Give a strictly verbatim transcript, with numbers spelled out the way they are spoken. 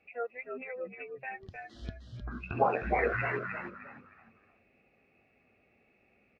children here with respect.